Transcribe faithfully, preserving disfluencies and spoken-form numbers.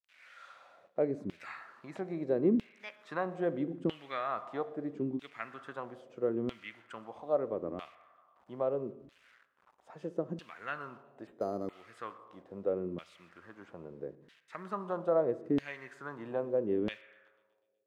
알겠습니다. 이슬기 기자님, 네. 지난주에 미국 정부가 기업들이 중국에 반도체 장비 수출하려면 미국 정부 허가를 받아라. 이 말은 사실상 하지 말라는 뜻이다라고 해석이 된다는 말씀들 해주셨는데, 삼성전자랑 에스케이하이닉스는 일 년간 예외